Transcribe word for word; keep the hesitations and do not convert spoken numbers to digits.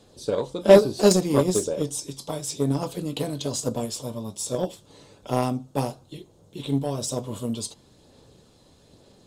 itself. The bass as, is as it is, there. it's it's basic enough, and you can adjust the bass level itself. Um, but you you can buy a subwoofer and just